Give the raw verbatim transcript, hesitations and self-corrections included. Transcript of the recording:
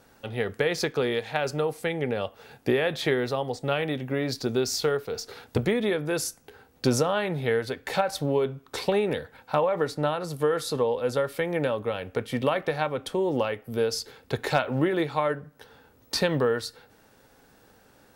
Here, basically it has no fingernail. The edge here is almost ninety degrees to this surface. The beauty of this design here is it cuts wood cleaner. However, it's not as versatile as our fingernail grind, but you'd like to have a tool like this to cut really hard timbers.